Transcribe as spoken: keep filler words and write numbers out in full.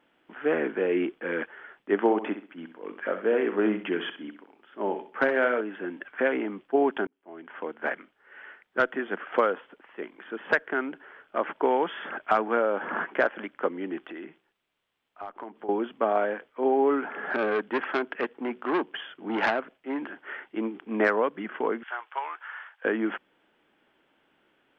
very, very uh, devoted people. They are very religious people. So prayer is a very important point for them. That is the first thing. So second, of course, our Catholic community are composed by all uh, different ethnic groups. We have in in Nairobi, for example, uh, you've